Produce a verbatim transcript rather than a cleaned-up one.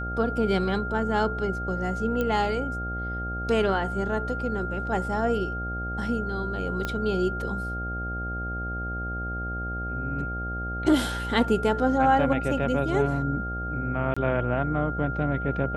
porque ya me han pasado pues cosas similares, pero hace rato que no me pasaba y, ay no, me dio mucho miedito. Mm, ¿A ti te ha pasado algo Cuéntame qué así, te ha Cristian? pasado. No, la verdad no, cuéntame qué te ha